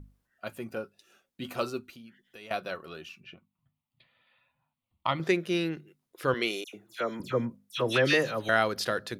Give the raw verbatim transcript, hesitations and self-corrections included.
I think that because of Pete, they had that relationship. I'm thinking, for me, the, the, the limit of where I would start to